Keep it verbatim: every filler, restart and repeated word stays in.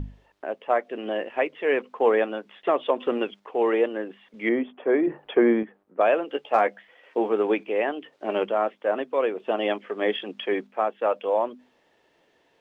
attacked in the Heights area of Coleraine. It's not something that Coleraine is used to. Two violent attacks over the weekend, and I'd asked anybody with any information to pass that on.